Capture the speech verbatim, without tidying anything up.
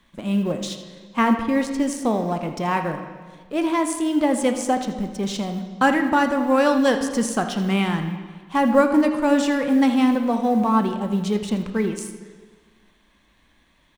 of anguish had pierced his soul like a dagger. It had seemed as if such a petition, uttered by the royal lips to such a man, had broken the crozier in the hand of the whole body of Egyptian priests.